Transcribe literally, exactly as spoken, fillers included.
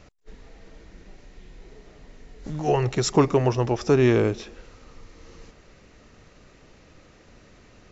гонки сколько можно повторять